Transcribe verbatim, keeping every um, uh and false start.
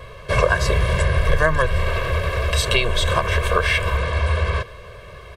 Classic. I remember this game was controversial.